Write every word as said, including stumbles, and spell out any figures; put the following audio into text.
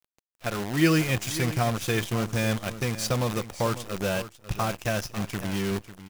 Had a really interesting conversation with him. I think some of the parts of that podcast interview